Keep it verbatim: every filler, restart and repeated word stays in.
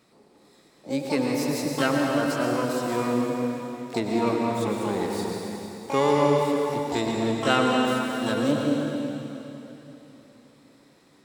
y que necesitamos la salvación que Dios nos ofrece. Todos experimentamos la misma